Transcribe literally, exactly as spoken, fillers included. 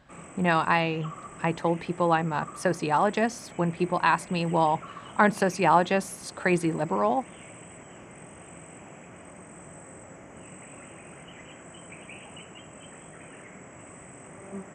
You know, I I told people I'm a sociologist. When people ask me, well, aren't sociologists crazy liberal?